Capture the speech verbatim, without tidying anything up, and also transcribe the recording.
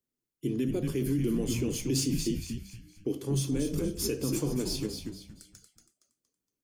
Il n'est pas prévu de mention spécifique pour transmettre cette information.